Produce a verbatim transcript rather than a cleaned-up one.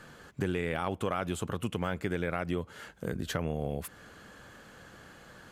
delle autoradio soprattutto, ma anche delle radio eh, diciamo